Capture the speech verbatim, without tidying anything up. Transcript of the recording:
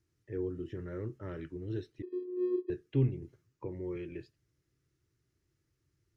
evolucionaron a algunos estilos de tuning, como el estilo